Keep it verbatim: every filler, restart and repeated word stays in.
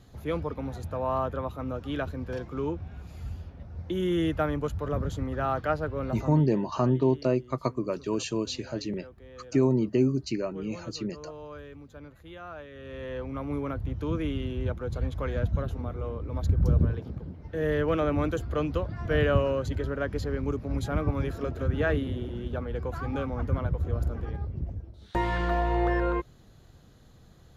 por cómo se estaba trabajando aquí la gente del club y también pues por la proximidad a casa con la familia. 日本でも半導体価格が上昇し始め、不況に出口が見え始めた。Mucha energía, eh, una muy buena actitud y aprovechar mis cualidades para sumar lo, lo más que pueda para el equipo. Eh, bueno, de momento es pronto, pero sí que es verdad que se ve un grupo muy sano, como dije el otro día, y ya me iré cogiendo. De momento me han acogido bastante bien.